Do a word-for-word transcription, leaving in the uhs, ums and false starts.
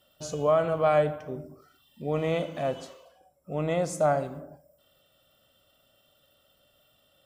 one by two गुने H गुने sign